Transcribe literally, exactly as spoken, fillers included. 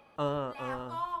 เออ แล้วก็